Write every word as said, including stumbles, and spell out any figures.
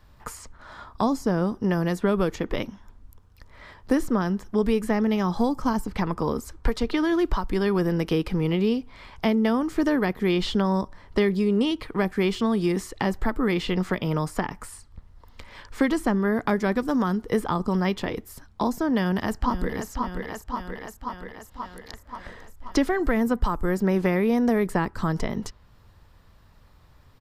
also known as robotripping. This month, we'll be examining a whole class of chemicals, particularly popular within the gay community, and known for their recreational, their unique recreational use as preparation for anal sex. For December, our drug of the month is alkyl nitrites, also known as poppers. Different brands of poppers may vary in their exact content.